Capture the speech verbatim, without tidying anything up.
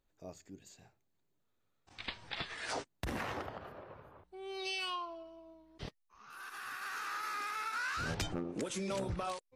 Az gürsel. What you know about